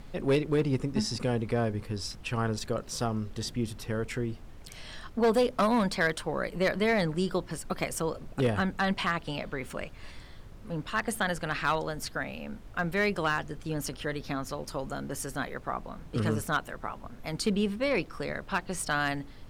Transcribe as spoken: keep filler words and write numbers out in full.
And where, where do you think this is going to go? Because China's got some disputed territory. Well, they own territory. They're they're in legal pos- Okay, so yeah. I'm unpacking it briefly. I mean, Pakistan is going to howl and scream. I'm very glad that the U N Security Council told them this is not your problem, because mm-hmm. it's not their problem. And to be very clear, Pakistan